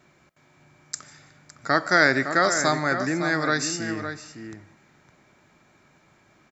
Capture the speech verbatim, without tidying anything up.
какая река самая длинная в россии